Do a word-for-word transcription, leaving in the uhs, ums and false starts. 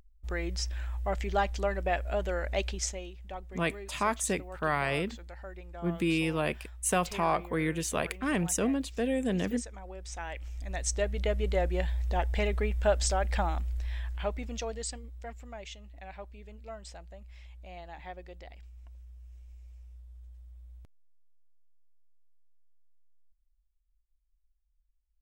breeds, or if you'd like to learn about other A K C dog breed like groups, toxic pride would be like self-talk, where you're just like, I'm so like much better than everybody. Visit my website, and that's w w w dot pedigreed pups dot com. I hope you've enjoyed this information, and I hope you've learned something, and uh, have a good day.